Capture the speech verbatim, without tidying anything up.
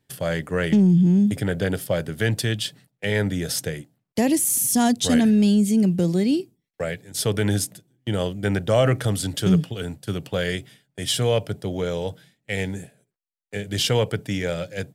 a grape, mm-hmm. it can identify the vintage and the estate. That is such right. an amazing ability. Right. And so then his, you know, then the daughter comes into mm. the pl- into the play. They show up at the will, and they show up at the uh, at